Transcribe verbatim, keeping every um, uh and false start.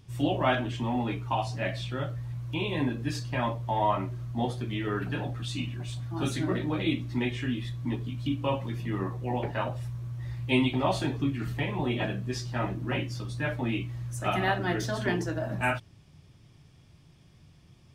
fluoride, which normally costs extra, and a discount on most of your dental procedures. Awesome. So it's a great way to make sure you, you keep up with your oral health. And you can also include your family at a discounted rate. So it's definitely... So I can uh, add my children to this. Absolutely.